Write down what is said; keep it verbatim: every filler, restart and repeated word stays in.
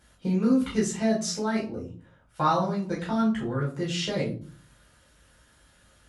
He moved his head slightly, following the contour of this shape.